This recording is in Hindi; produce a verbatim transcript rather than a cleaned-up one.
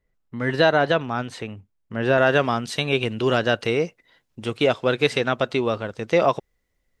मिर्जा राजा मान सिंह। मिर्जा राजा मान सिंह एक हिंदू राजा थे जो कि अकबर के सेनापति हुआ करते थे।